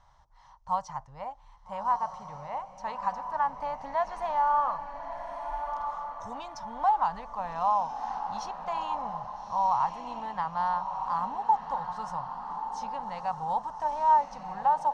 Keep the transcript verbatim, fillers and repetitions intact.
더 자두의 대화가 필요해. 저희 가족들한테 들려주세요. 고민 정말 많을 거예요. 이십 대인 어, 아드님은 아마 아무것도 없어서 지금 내가 뭐부터 해야 할지 몰라서